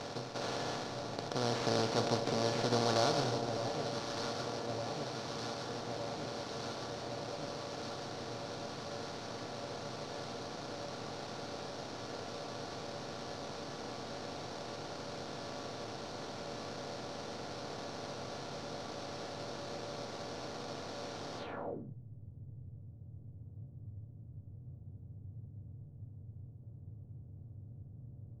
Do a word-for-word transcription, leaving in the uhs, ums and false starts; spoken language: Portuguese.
Daqui a pouquinho, deixa eu dar uma olhada.